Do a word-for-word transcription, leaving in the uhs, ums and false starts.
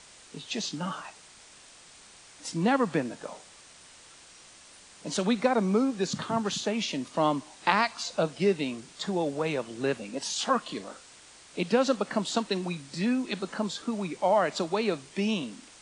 It's just not. It's never been the goal. And so we've got to move this conversation from acts of giving to a way of living. It's circular. It doesn't become something we do. It becomes who we are. It's a way of being.